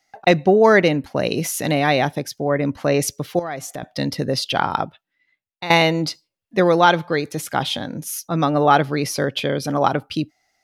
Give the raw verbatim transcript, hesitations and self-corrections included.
a board in place, an A I ethics board in place before I stepped into this job. And there were a lot of great discussions among a lot of researchers and a lot of people